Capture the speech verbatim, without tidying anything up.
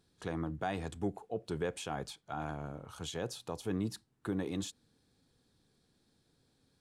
disclaimer bij het boek op de website uh, gezet. Dat we niet kunnen instellen